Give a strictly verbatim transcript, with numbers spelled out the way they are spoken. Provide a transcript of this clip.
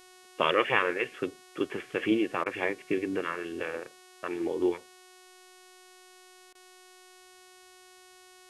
تعرفي على ناس وت- وتستفيدي، تعرفي حاجات كتير جدا عن ال- عن الموضوع.